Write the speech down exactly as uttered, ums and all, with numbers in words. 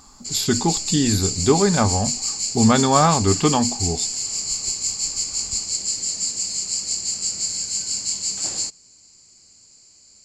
se courtisent dorénavant au manoir de Tonnancour.